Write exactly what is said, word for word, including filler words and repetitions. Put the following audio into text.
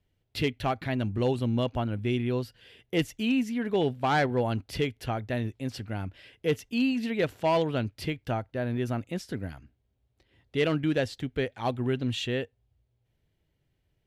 TikTok kind of blows them up on their videos. It's easier to go viral on TikTok than it is Instagram. It's easier to get followers on TikTok than it is on Instagram. They don't do that stupid algorithm shit.